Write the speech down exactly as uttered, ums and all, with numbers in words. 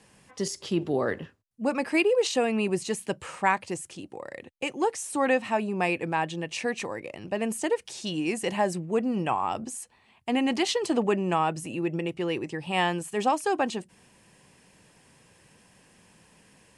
This keyboard. What McCready was showing me was just the practice keyboard. It looks sort of how you might imagine a church organ, but instead of keys, it has wooden knobs. And in addition to the wooden knobs that you would manipulate with your hands, there's also a bunch of